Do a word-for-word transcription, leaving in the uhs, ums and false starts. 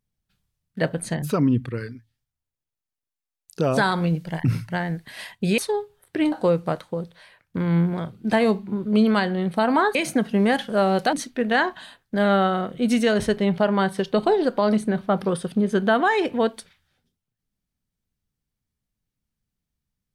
для пациента? Самый неправильный. Да. Самый неправильный, правильно. Есть, в принципе, такой подход. Даю минимальную информацию. Есть, например, в принципе, да, иди делай с этой информацией, что хочешь, дополнительных вопросов не задавай. Вот